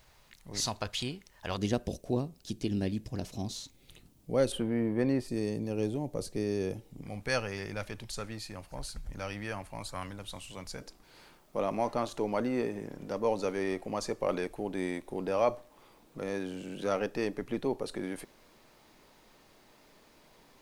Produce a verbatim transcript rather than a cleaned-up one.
oui. sans papier. Alors déjà, pourquoi quitter le Mali pour la France ? Ouais, je suis venu, c'est une raison, parce que mon père, il a fait toute sa vie ici en France. Il est arrivé en France en dix-neuf cent soixante-sept. Voilà, moi, quand j'étais au Mali, d'abord, j'avais commencé par les cours, des, cours d'arabe, mais j'ai arrêté un peu plus tôt parce que j'ai fait